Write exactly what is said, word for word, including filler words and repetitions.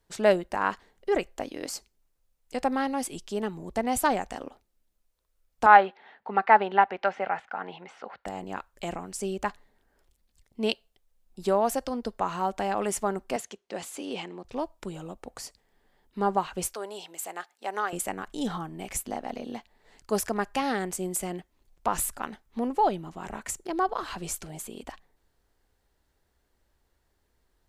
löytää yrittäjyys, jota mä en olisi ikinä muuten edes ajatellut. Tai kun mä kävin läpi tosi raskaan ihmissuhteen ja eron siitä, niin joo, se tuntui pahalta ja olisi voinut keskittyä siihen, mutta loppujen lopuksi mä vahvistuin ihmisenä ja naisena ihan next levelille, koska mä käänsin sen paskan mun voimavaraksi ja mä vahvistuin siitä.